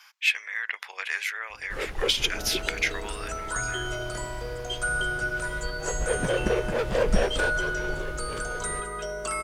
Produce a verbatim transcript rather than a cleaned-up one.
Shamir deployed Israel Air Force jets to patrol the northern.